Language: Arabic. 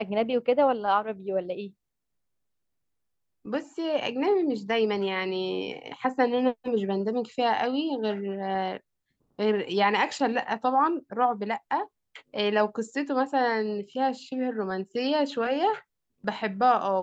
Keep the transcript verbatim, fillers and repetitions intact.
اجنبي وكده ولا عربي ولا ايه؟ بصي، اجنبي مش دايما يعني. حاسه ان انا مش بندمج فيها قوي، غير غير يعني اكشن لا طبعا، رعب لا. إيه، لو قصته مثلا فيها شبه الرومانسيه شويه بحبها اه.